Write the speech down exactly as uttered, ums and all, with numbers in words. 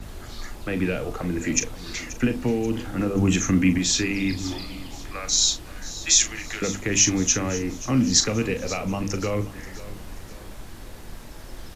Maybe that will come in the future. Flipboard, another widget from B B C Plus. This is a really good application which I only discovered it about a month ago.